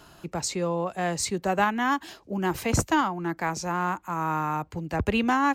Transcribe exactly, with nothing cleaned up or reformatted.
Participació eh, ciutadana, una festa a una casa a Punta Prima.